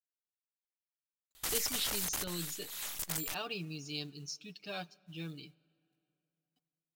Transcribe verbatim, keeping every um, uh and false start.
This machine still exists in the Audi Museum in Stuttgart, Germany.